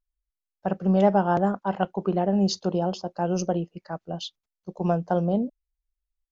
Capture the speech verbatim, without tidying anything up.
Per primera vegada es recopilaren historials de casos verificables, documentalment.